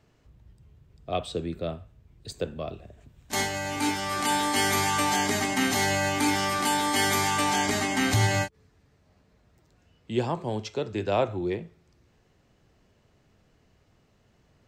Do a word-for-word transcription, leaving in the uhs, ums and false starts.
आप सभी का इस्तकबाल है। यहाँ पहुंचकर दीदार हुए